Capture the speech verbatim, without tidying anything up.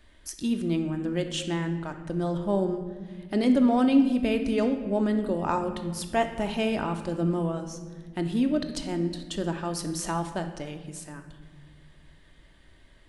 It was evening when the rich man got the mill home, and in the morning he bade the old woman go out and spread the hay after the mowers, and he would attend to the house himself that day, he said.